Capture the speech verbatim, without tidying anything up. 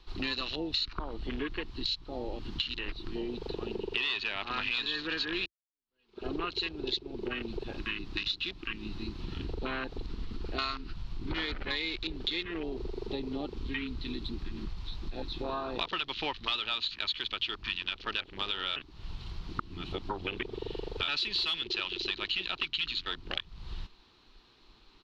You know, the whole skull, if you look at the skull of a cheetah, it's very tiny. It is, yeah. I um, my hands so they've got a very but I'm not saying with a small brain they, they're stupid or anything, but um, you know, they, in general, they're not very intelligent animals. That's why... Well, I've heard that before from others. I was, I was curious about your opinion. I've heard that from other... Uh, uh, I've seen some intelligent things. Like, I think Kenji's very bright.